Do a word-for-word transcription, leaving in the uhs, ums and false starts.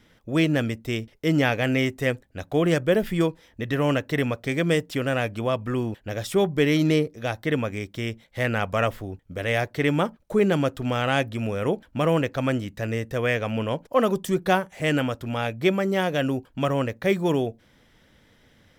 wĩna mĩtĩ ĩnyaganĩte, na kũrĩa mbere biũ nĩ ndĩrona kĩrĩma kĩgemetio na rangi wa blue, na gacũmbĩrĩ-inĩ ga kĩrĩma gĩkĩ hena barafu. Mbere ya kĩrĩma kwĩna matu ma rangi mwerũ maroneka manyitanĩte wega mũno, ona gũtuĩka hena matu mangĩ manyaganu maroneka igũrũ.